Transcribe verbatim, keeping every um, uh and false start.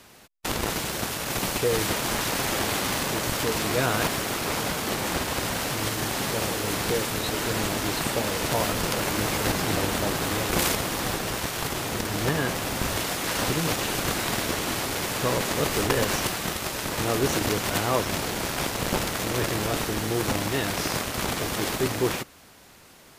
Okay, this is what we got. And got to be really careful so it doesn't just fall apart. But make sure it's not all together. And that pretty much all that's left of this. Now this is what the housing is. The only thing left to remove on this is this big bush.